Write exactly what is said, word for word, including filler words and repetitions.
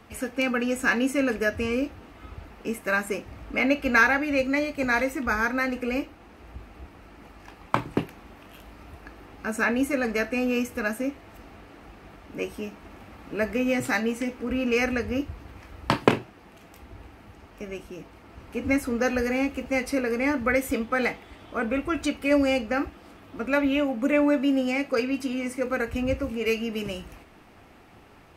देख सकते हैं बड़ी आसानी से लग जाते हैं ये इस तरह से। मैंने किनारा भी देखना है, ये किनारे से बाहर ना निकले, आसानी से लग जाते हैं ये इस तरह से। देखिए लग गई है आसानी से, पूरी लेयर लग गई। ये देखिए कितने सुंदर लग रहे हैं, कितने अच्छे लग रहे हैं और बड़े सिंपल हैं और बिल्कुल चिपके हुए हैं एकदम, मतलब ये उभरे हुए भी नहीं है। कोई भी चीज़ इसके ऊपर रखेंगे तो गिरेगी भी नहीं।